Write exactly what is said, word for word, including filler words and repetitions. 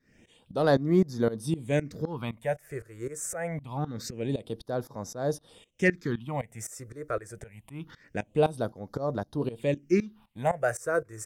Dans la nuit du lundi vingt-trois au vingt-quatre février, cinq drones ont survolé la capitale française. Quelques lieux ont été ciblés par les autorités, la place de la Concorde, la Tour Eiffel et l'ambassade des